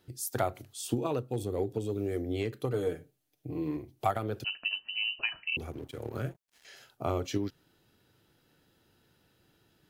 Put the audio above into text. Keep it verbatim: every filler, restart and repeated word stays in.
stratu. Sú ale pozor, upozorňujem, niektoré hm, parametre odhadnutelné, či už